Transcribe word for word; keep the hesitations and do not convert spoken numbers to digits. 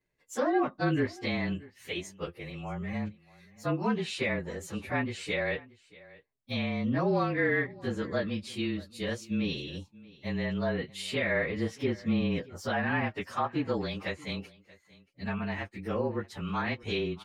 So I don't understand Facebook anymore, man. So I'm going to share this. I'm trying to share it. And no longer does it let me choose just me and then let it share. It just gives me, so now I have to copy the link, I think, and I'm going to have to go over to my page